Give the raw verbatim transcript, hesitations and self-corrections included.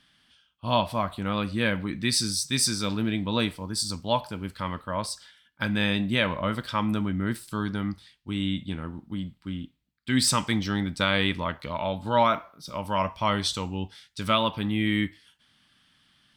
oh fuck, you know, like, yeah, we, this is this is a limiting belief, or this is a block that we've come across, and then yeah, we overcome them, we move through them, we you know we we do something during the day, like I'll write I'll write a post, or we'll develop a new